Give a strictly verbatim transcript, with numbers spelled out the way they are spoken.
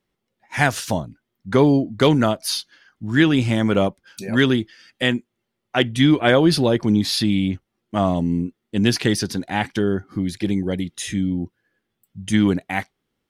have fun, go, go nuts, really ham it up, yep. really. And I do, I always like when you see, um, in this case, it's an actor who's getting ready to do an act,